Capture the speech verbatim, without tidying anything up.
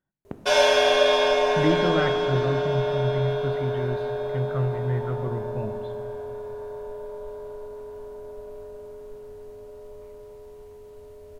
Legal acts resulting from these procedures can come in a number of forms.